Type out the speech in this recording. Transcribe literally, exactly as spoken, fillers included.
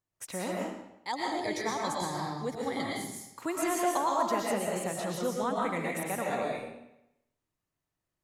trip? Elevate your travel style with Quince. Quince has all the jet-setting essentials you'll want for your next getaway.